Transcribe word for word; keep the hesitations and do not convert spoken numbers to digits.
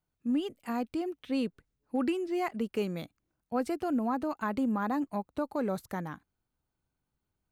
ᱢᱤᱫ item trip ᱦᱩᱰᱤᱧ ᱨᱮᱭᱟᱜ ᱨᱤᱠᱟᱹᱭ ᱢᱮ, ᱚᱡᱮᱫᱚ ᱱᱚᱣᱟ ᱫᱚ ᱟᱹᱰᱤ ᱢᱟᱨᱟᱝ ᱚᱠᱛᱚ ᱠᱚ ᱞᱚᱥᱠᱟᱱᱟ ᱾